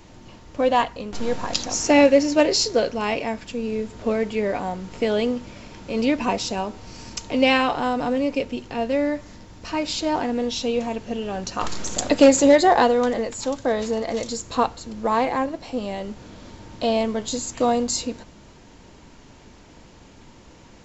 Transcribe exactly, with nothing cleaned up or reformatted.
pour that into your pie shell. So this is what it should look like after you've poured your um, filling into your pie shell. And now um, I'm going to get the other pie shell and I'm going to show you how to put it on top. So. Okay, so here's our other one, and it's still frozen, and it just pops right out of the pan, and we're just going to